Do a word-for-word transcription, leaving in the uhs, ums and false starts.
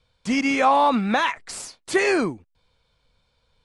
D D R Max two.